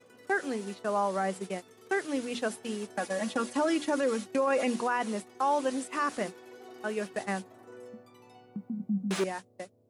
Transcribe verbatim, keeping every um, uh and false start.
Certainly we shall all rise again. Certainly we shall see each other, and shall tell each other with joy and gladness all that has happened. Alyosha answered. Enthusiastic.